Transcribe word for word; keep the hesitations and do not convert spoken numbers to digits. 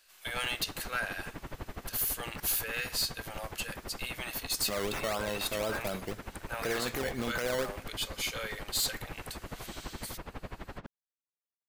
we only declare the front face of an object, even if it's two D based. Now there's a quick workaround which I'll show you in a second.